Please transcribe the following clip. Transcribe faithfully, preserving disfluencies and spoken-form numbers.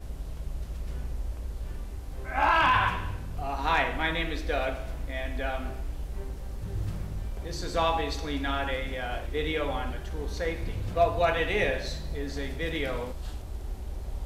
Ah! Uh, hi, my name is Doug, and um, this is obviously not a uh, video on the tool safety, but what it is, is a video